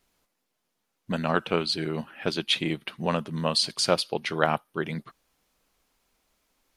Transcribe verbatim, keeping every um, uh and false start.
Monarto Zoo has achieved one of the most successful giraffe breeding programs.